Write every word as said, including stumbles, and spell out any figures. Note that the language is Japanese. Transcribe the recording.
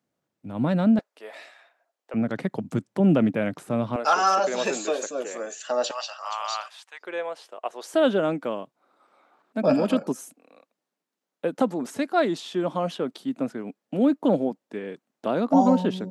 名前なんだっけ？でもなんか結構ぶっ飛んだみたいな草の話をしてああ、くれそうまでせんす、そうでです、そうです、そうです。話しました、話しました。ああ、してくれました。あ、そしたらじゃあなんか、なんかはいはいはい。もうちょっとす、え、多分世界一周の話は聞いたんですけど、もう一個の方って大学の話でしたっあ